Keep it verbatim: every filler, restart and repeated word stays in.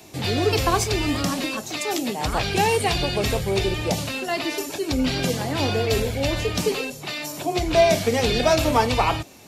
모르겠다 하시는 분들한테 다 추천입니다. 자, 뼈의 장국 먼저 보여드릴게요. 슬라이드 십칠 인치잖아요. 네, 이거 십칠 솜인데 그냥 일반 솜 아니고 앞